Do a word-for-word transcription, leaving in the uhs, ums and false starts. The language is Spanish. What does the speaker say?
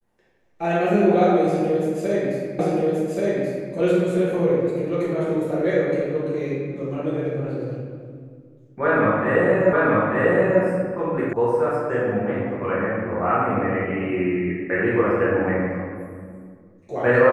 Además de jugar, me dicen que ves series. Hacen que ves series. ¿Cuáles son tus series favoritas? ¿Qué es lo que más te gusta ver o qué es lo que normalmente te pones a hacer? Bueno, es, bueno, es complicado. Cosas del momento, por ejemplo, anime y películas del momento. ¿Cuáles? Pero